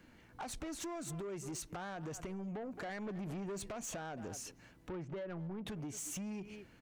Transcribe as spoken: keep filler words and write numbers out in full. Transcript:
As pessoas dois de espadas têm um bom karma de vidas passadas, pois deram muito de si,